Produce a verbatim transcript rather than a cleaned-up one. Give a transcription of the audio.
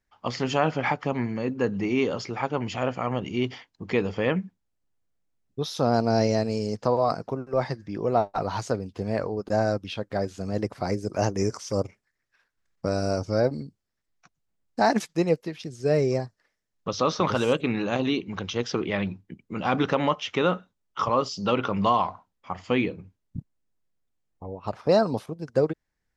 اصل مش عارف الحكم ادى قد ايه، اصل الحكم مش عارف عمل ايه وكده، فاهم؟ بص انا يعني طبعا كل واحد بيقول على حسب انتمائه، ده بيشجع الزمالك فعايز الاهلي يخسر. ف- فاهم، عارف الدنيا بتمشي ازاي يعني. بس اصلا خلي بس بالك ان الاهلي ما كانش هيكسب يعني من قبل كام ماتش كده، خلاص الدوري كان ضاع حرفيا. هو حرفيا المفروض الدوري